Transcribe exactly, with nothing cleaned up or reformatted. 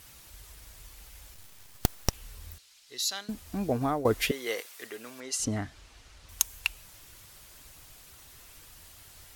Esan mbɔ ho awɔtwe yɛ aduonum esia.